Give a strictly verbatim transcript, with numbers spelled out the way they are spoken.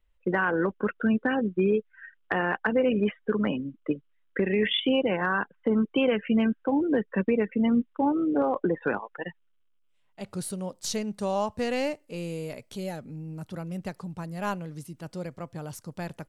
ti dà l'opportunità di eh, avere gli strumenti per riuscire a sentire fino in fondo e capire fino in fondo le sue opere. Ecco, sono cento opere e che naturalmente accompagneranno il visitatore proprio alla scoperta